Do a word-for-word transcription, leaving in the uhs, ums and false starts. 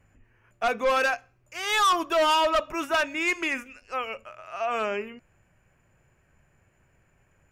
Agora eu dou aula pros animes. Ai...